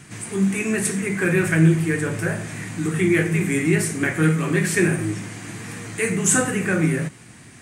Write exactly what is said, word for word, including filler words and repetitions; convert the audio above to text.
उन तीन में से भी एक करियर फाइनल किया जाता है looking at the various macro economic scenario. एक दूसरा तरीका भी है